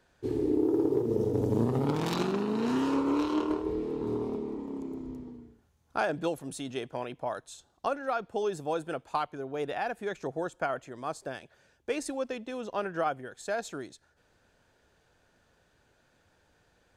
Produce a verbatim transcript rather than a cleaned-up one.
Hi, I'm Bill from C J Pony Parts. Underdrive pulleys have always been a popular way to add a few extra horsepower to your Mustang. Basically what they do is underdrive your accessories.